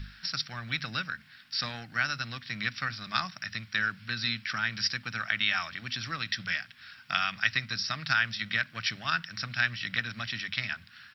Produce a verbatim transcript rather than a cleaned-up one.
This is for, and we delivered. So rather than looking gift horse in the mouth, I think they're busy trying to stick with their ideology, which is really too bad. Um, I think that sometimes you get what you want, and sometimes you get as much as you can.